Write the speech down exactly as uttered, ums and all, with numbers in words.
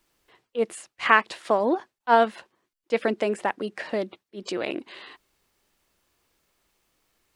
It's packed full of different things that we could be doing.